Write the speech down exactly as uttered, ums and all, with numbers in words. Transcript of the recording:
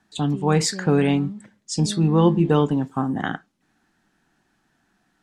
on voice coding, since we will be building upon that.